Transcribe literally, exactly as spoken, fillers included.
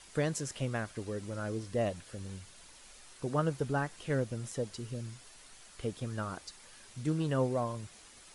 Francis came afterward when I was dead for me. But one of the black cherubim said to him, Take him not, do me no wrong.